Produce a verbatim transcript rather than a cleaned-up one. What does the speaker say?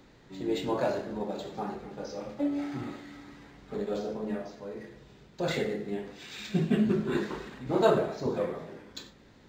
Jeśli mieliśmy okazję próbować u pani profesor, ponieważ zapomniała swoich, to siedem dni. No dobra, słuchaj.